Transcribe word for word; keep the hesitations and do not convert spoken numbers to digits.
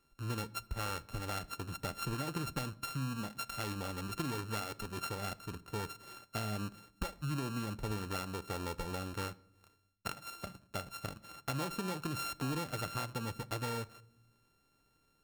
minutes per kind of acid and stuff. So we're not going to spend too much time on them. The video is relatively short acid, of course. Um, but you know me, I'm probably going to ramble for a little bit longer. That's fine. That's fine. I'm also not going to score it as I have done with the other